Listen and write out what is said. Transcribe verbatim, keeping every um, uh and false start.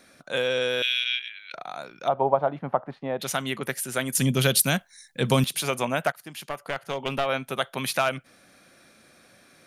albo uważaliśmy faktycznie czasami jego teksty za nieco niedorzeczne, bądź przesadzone. Tak w tym przypadku, jak to oglądałem, to tak pomyślałem,